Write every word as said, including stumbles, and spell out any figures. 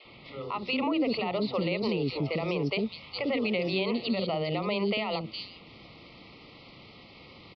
Afirmo y declaro solemne y sinceramente que serviré bien y verdaderamente a la